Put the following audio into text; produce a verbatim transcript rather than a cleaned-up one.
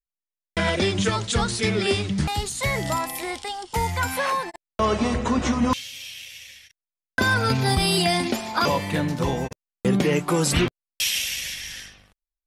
Çok çok sinirli. Rock and roll.